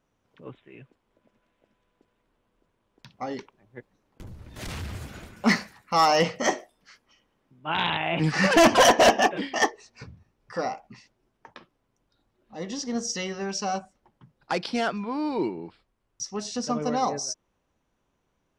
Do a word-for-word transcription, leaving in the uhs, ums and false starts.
We'll see. I. Hi. Bye. Crap. Are you just gonna stay there, Seth? I can't move. Switch to something else.